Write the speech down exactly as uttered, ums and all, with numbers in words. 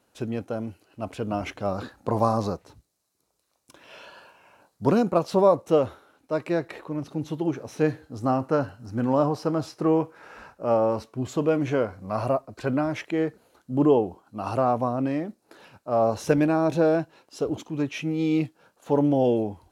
předmětem na přednáškách provázet. Budeme pracovat tak, jak konec konců to už asi znáte z minulého semestru, způsobem, že nahra- přednášky budou nahrávány. Semináře se uskuteční formou